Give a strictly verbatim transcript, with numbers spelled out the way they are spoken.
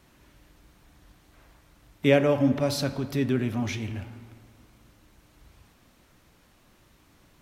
Et alors on passe à côté de l'Évangile.